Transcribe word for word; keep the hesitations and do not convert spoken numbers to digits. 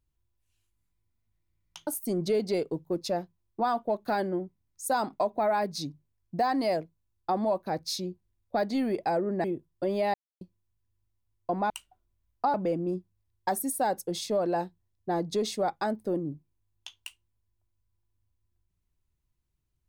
Austin J J Okocha, Nwankwo Kanu, Sam Okaraji, Daniel Amokachi, Kwadiri Haruna, Onyeka Ogbemi, Asisat Oshoala na Joshua Anthony.